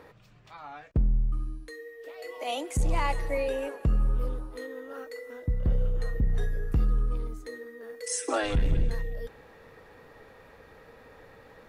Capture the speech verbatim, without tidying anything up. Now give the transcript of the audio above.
Alright. Thanks, Yacht Creep. Slay.